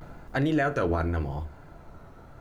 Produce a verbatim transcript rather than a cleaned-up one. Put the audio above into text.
อันนี้แล้วแต่วันนะหมอ